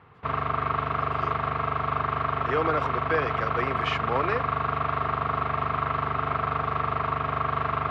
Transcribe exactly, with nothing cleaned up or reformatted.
היום אנחנו בפרק ארבעים ושמונה.